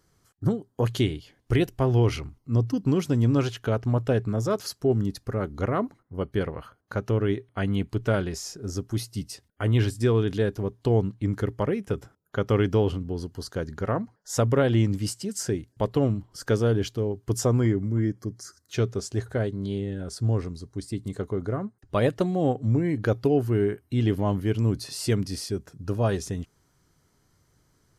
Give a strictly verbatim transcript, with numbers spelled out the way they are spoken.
Ну, окей, предположим. Но тут нужно немножечко отмотать назад, вспомнить про Грам, во-первых, который они пытались запустить. Они же сделали для этого Tone Incorporated, который должен был запускать Грам, собрали инвестиций, потом сказали, что, пацаны, мы тут что-то слегка не сможем запустить никакой Грам, поэтому мы готовы или вам вернуть семьдесят два, если они...